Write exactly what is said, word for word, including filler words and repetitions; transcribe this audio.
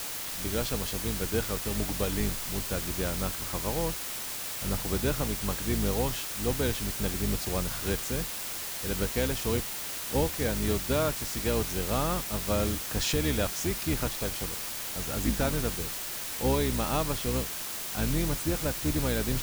בגלל שהמשאבים בדרך כלל יותר מוגבלים מול תאגידי ענק וחברות, אנחנו בדרך כלל מתמקדים מראש לא באלה שמתנגדים בצורה נחרצת, אלא בכאלה שאומרים, אוקיי, אני יודעת שסיגריות זה רע, אבל קשה לי להפסיק כי אחת, שתיים, שלוש. אז, אז איתה נדבר. או עם האבא שאומר, אני מצליח להקפיד עם הילדים